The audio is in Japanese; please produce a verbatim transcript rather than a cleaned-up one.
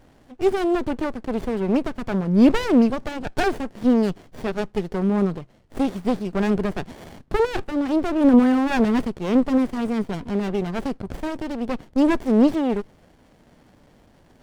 以前の時をかける少女を見た方もにばい見応えがある作品に仕上がっていると思うので、ぜひぜひご覧ください。この、あのインタビューの模様は長崎エンタメ最前線 エヌアールビー 長崎国際テレビでにがつにじゅうろくにち